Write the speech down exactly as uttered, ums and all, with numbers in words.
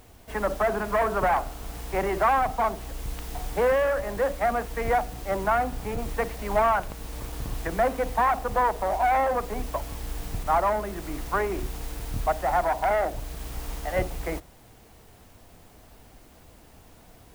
Of President Roosevelt. It is our function here in this hemisphere in nineteen sixty-one to make it possible for all the people not only to be free, but to have a home and education.